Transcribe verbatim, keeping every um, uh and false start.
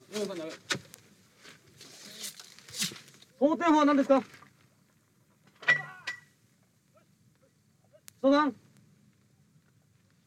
当店は何ですか？相談。